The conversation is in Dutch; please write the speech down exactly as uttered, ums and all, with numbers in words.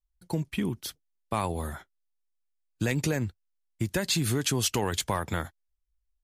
Compute Power. Lenklen, Hitachi Virtual Storage Partner.